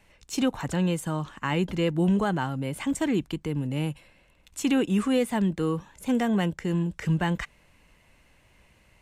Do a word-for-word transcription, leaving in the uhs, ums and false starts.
치료 과정에서 아이들의 몸과 마음에 상처를 입기 때문에 치료 이후의 삶도 생각만큼 금방